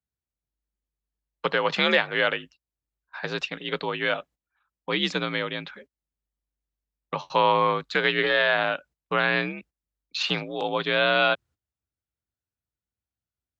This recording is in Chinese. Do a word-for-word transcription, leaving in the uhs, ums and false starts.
不对，我停了两个月了，已经，还是停了一个多月了，我一直都没有练腿。然后这个月突然醒悟，我觉得